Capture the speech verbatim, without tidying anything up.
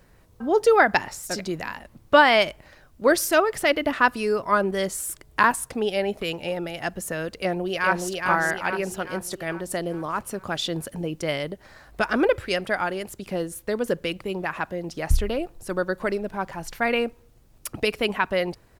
We'll do our best okay. to do that. But we're so excited to have you on this Ask Me Anything A M A episode. And we asked, and we asked our audience on Instagram to send in lots of questions, and they did. But I'm going to preempt our audience because there was a big thing that happened yesterday. So we're recording the podcast Friday. Big thing happened